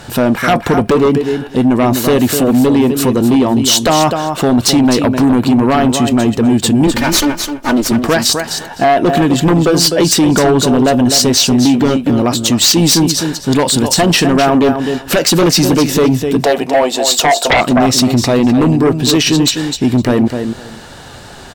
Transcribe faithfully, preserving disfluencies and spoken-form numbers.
Firm have put a bid in, in around thirty-four million for the Lyon star, former teammate of Bruno Guimaraes, who's made the move to Newcastle and is impressed. Uh, looking at his numbers, eighteen goals and eleven assists from Ligue one in the last two seasons. There's lots of attention around him. Flexibility is the big thing that David Moyes has talked about in this. He can play in a number of positions. He can play in